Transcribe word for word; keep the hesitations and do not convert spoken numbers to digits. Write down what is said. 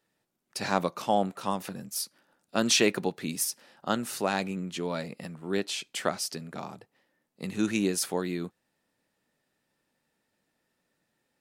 to have a calm confidence, unshakable peace, unflagging joy, and rich trust in God, in who He is for you,